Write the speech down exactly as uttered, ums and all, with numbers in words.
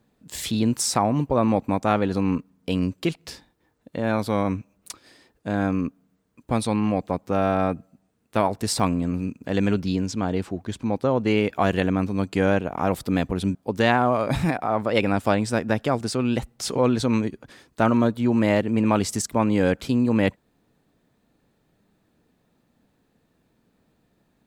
fint sound på den måten at det er veldig sånn enkelt. Eh, altså, um, på en sånn måte at uh, det er alltid sangen eller melodien som er i fokus på en måte, og de R-elementene dere gjør er ofte med på liksom, og det er av egen erfaring, så det er ikke alltid så lett å liksom, det er noe med at jo mer minimalistisk man gjør ting, jo mer